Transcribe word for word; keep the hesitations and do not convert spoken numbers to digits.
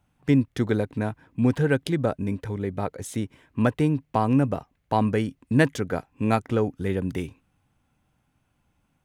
Pin ꯇꯨꯘꯂꯛꯅ ꯃꯨꯠꯊꯔꯛꯂꯤꯕ ꯅꯤꯡꯊꯧ ꯂꯩꯕꯥꯛ ꯑꯁꯤ ꯃꯇꯦꯡ ꯄꯥꯡꯅꯕ ꯄꯥꯝꯕꯩ ꯅꯠꯇ꯭ꯔꯒ ꯉꯥꯛꯂꯧ ꯂꯩꯔꯝꯗꯦ꯫